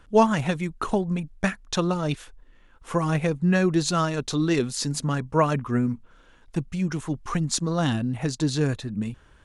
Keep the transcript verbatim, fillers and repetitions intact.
Why have you called me back to life? For I have no desire to live since my bridegroom, the beautiful Prince Milan, has deserted me.